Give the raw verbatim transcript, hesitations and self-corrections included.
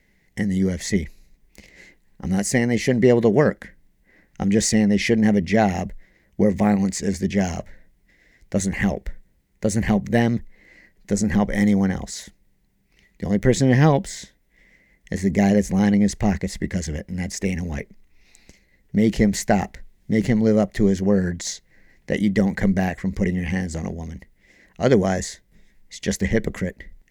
and the U F C. I'm not saying they shouldn't be able to work. I'm just saying they shouldn't have a job where violence is the job. Doesn't help. Doesn't help them. Doesn't help anyone else. The only person it helps is the guy that's lining his pockets because of it, and that's Dana White. Make him stop. Make him live up to his words that you don't come back from putting your hands on a woman. Otherwise, he's just a hypocrite.